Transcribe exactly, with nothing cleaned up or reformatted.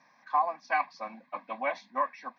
Colin Sampson of the West Yorkshire